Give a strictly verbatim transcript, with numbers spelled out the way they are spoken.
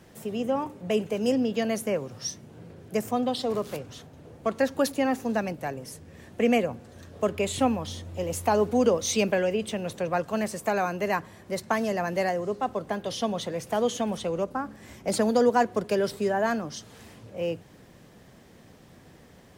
recibido veinte mil millones de euros de fondos europeos por tres cuestiones fundamentales. Primero, porque somos el Estado puro, siempre lo he dicho, en nuestros balcones está la bandera de España y la bandera de Europa, por tanto somos el Estado, somos Europa. En segundo lugar, porque los ciudadanos eh,